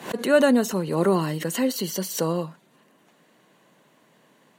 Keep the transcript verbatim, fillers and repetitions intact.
뛰어다녀서 여러 아이가 살 수 있었어.